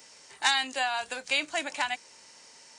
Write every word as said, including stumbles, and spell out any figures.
And uh, the gameplay mechanic